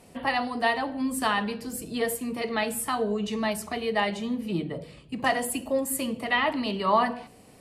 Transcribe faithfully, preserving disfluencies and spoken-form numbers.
para mudar alguns hábitos e assim ter mais saúde, mais qualidade em vida. E para se concentrar melhor,